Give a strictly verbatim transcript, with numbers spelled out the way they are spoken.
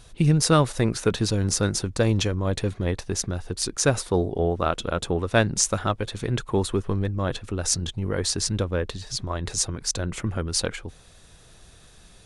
He himself thinks that his own sense of danger might have made this method successful, or that, at all events, the habit of intercourse with women might have lessened neurosis and diverted his mind to some extent from homosexual